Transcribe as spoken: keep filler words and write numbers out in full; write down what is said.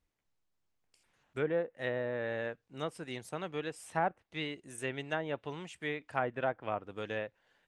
Böyle eee, nasıl diyeyim sana, böyle sert bir zeminden yapılmış bir kaydırak vardı. Böyle